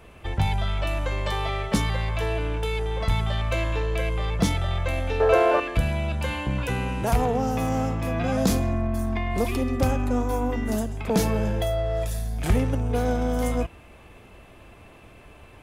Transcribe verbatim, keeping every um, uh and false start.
Now I'm a man, looking back on that boy, dreaming of